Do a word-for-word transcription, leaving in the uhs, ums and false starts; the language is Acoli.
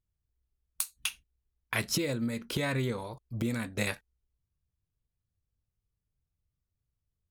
Acel med ki aryo bino adek.